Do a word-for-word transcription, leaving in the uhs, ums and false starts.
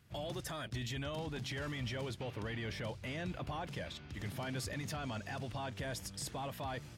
all the time. Did you know that Jeremy and Joe is both a radio show and a podcast? You can find us anytime on Apple Podcasts, Spotify,